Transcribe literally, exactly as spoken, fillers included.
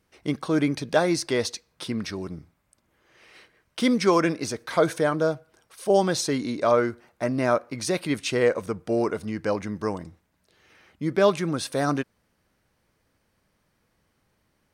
including today's guest, Kim Jordan. Kim Jordan is a co-founder, former C E O, and now executive chair of the board of New Belgium Brewing. New Belgium was founded